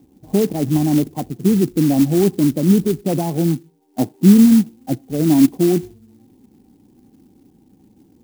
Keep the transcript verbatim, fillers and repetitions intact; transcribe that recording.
erfolgreich. Mein Name ist Patrick Riese, ich bin dein Host und bei mir geht es ja darum, auf Bühnen als Trainer und Coach